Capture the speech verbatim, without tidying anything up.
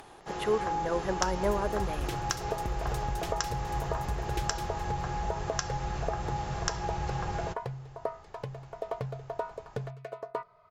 The children know him by no other name.